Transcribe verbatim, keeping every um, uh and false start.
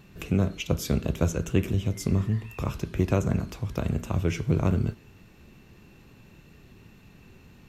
Kinderstation etwas erträglicher zu machen, brachte Peter seiner Tochter eine Tafel Schokolade mit.